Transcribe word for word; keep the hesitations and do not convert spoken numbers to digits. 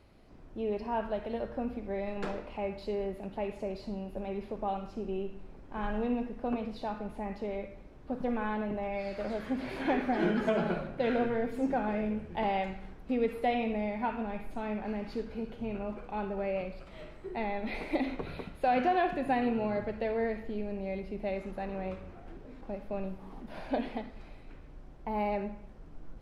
You would have like a little comfy room with couches and PlayStations and maybe football on the T V, and women could come into the shopping centre, put their man in there, their husband, their friends, their lover of some kind. Um, he would stay in there, have a nice time, and then she would pick him up on the way out. Um, so I don't know if there's any more, but there were a few in the early two thousands anyway. Quite funny. um,